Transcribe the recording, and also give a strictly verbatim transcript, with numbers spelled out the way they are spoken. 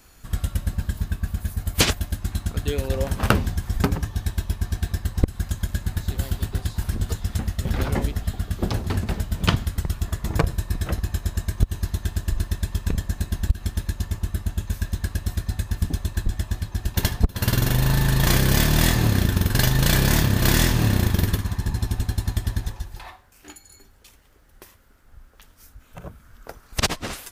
I'll do a little. See if I can get this. Right.